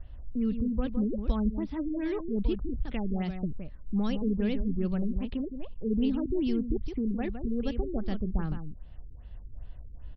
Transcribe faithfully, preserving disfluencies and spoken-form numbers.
ইউটিউবত মোক পঞ্চাছ হাজাৰৰো অধিক ছাবস্ক্ৰাইবাৰ আছে। মই এইদৰে ভিডিঅ' বনাই থাকিলে এদিন হয়তো ইউটিউব চিলভাৰ প্লে বাটন বঁটাটো পাম।